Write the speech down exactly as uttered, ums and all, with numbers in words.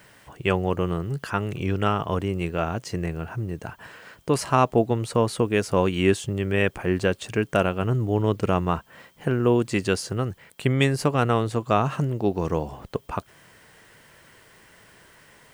영어로는 강유나 어린이가 진행을 합니다. 또 사복음서 속에서 예수님의 발자취를 따라가는 모노드라마 헬로우 지저스는 김민석 아나운서가 한국어로 또 박